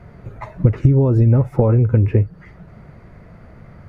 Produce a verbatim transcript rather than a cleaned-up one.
But he was in a foreign country.